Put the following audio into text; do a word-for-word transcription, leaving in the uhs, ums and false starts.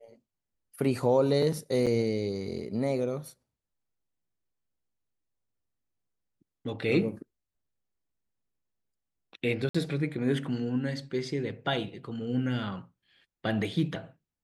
frijoles eh, negros, Ok. algo que- Entonces prácticamente es como una especie de pie, como una bandejita.